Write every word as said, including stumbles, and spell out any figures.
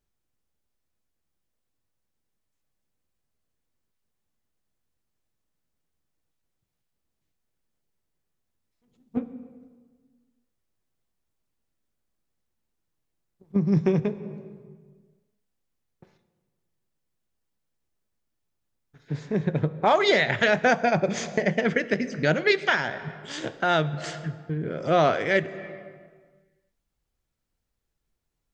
Oh yeah, everything's gonna be fine. Um, uh, and